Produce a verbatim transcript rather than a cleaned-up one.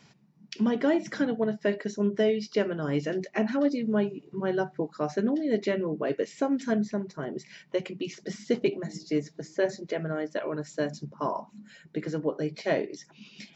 my guides kind of want to focus on those Geminis, and and how I do my my love forecast, and normally in a general way, but sometimes sometimes there can be specific messages for certain Geminis that are on a certain path because of what they chose.